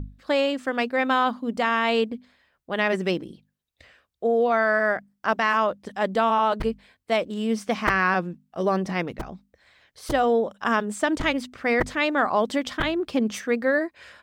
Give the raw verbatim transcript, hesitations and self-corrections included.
play for my grandma who died when I was a baby, or about a dog that you used to have a long time ago. So um, sometimes prayer time or altar time can trigger